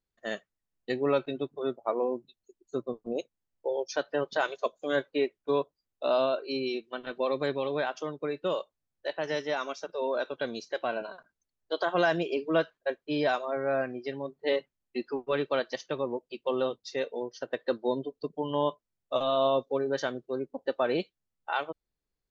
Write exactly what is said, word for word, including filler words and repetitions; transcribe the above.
হ্যাঁ, এগুলা কিন্তু খুবই ভালো দিক দিচ্ছ তুমি। ওর সাথে হচ্ছে আমি সবসময় আর কি একটু আহ ই মানে বড় ভাই বড় ভাই আচরণ করি, তো দেখা যায় যে আমার সাথে ও এতটা মিশতে পারে না। তো তাহলে আমি এগুলা আর কি আমার আহ, নিজের মধ্যে রিকভারি করার চেষ্টা করব, কি করলে হচ্ছে ওর সাথে একটা বন্ধুত্বপূর্ণ আহ পরিবেশ আমি তৈরি করতে পারি। আর